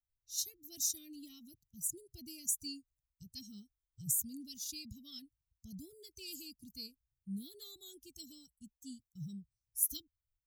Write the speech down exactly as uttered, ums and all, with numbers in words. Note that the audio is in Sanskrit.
षड् वर्षाणि यावत् अस्मिन् पदे अस्ति, अतः अस्मिन् वर्षे भवान् पदोन्नतेः कृते न नामाङ्कितः इति अहं स्तब्